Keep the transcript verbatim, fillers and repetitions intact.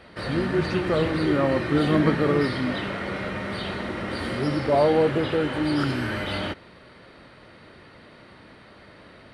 ही गोष्टी चालू ते बंद करायची गाव वाटत आहे की